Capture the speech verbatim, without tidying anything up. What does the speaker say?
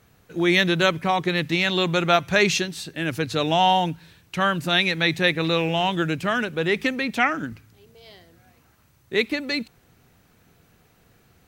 We ended up talking at the end a little bit about patience, and if it's a long-term thing, it may take a little longer to turn it, but it can be turned. Amen. It can be